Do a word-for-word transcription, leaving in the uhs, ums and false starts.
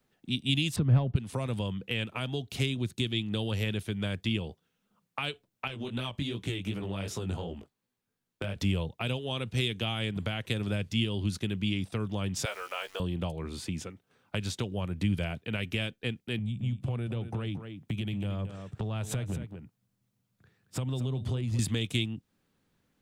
You, you need some help in front of him, and I'm okay with giving Noah Hanifin that deal. I I would not be okay giving Elias Lindholm that deal. I don't want to pay a guy in the back end of that deal who's going to be a third line center nine million dollars a season. I just don't want to do that. And I get, and, and you pointed out great beginning of the last segment. Some of the little plays he's making,